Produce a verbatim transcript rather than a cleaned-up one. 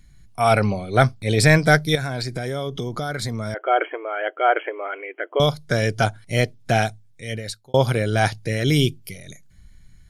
armoilla. Eli sen takiahan sitä joutuu karsimaan ja karsimaan ja karsimaan niitä kohteita, että edes kohde lähtee liikkeelle.